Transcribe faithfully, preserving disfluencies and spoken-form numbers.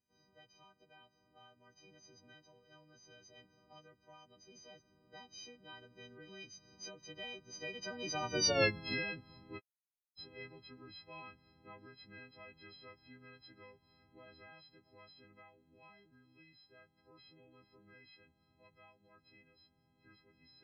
That talked about uh, Martinez's mental illnesses and other problems. He says that should not have been released. So today, the state attorney's office again was able to respond. Now, Rich Manti just a few minutes ago was asked a question about why release that personal information about Martinez. Here's what he said.